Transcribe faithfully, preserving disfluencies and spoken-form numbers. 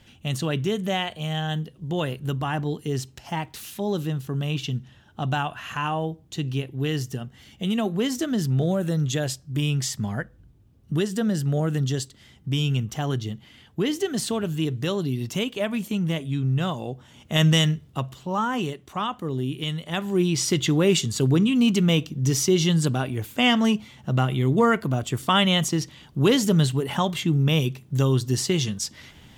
And so I did that, and boy, the Bible is packed full of information about how to get wisdom. And you know, wisdom is more than just being smart. Wisdom is more than just being intelligent. Wisdom is sort of the ability to take everything that you know and then apply it properly in every situation. So when you need to make decisions about your family, about your work, about your finances, wisdom is what helps you make those decisions.